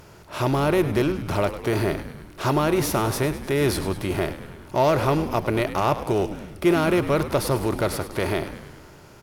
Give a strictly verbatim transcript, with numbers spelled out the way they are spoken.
ہمارے دل دھڑکتے ہیں، ہماری سانسیں تیز ہوتی ہیں اور ہم اپنے آپ کو کنارے پر تصور کر سکتے ہیں۔